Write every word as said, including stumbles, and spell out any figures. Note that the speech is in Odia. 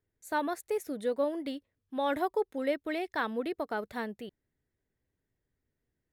ସମସ୍ତେ ସୁଯୋଗ ଉଣ୍ଡି ମଢ଼କୁ ପୁଳେ ପୁଳେ କାମୁଡ଼ି ପକାଉଥାନ୍ତି ।